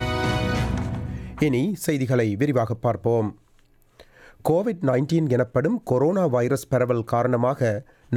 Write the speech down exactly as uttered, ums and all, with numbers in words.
இனி செய்திகளை விரிவாக பார்ப்போம். கோவிட் நைன்டீன் எனப்படும் கொரோனா வைரஸ் பரவல் காரணமாக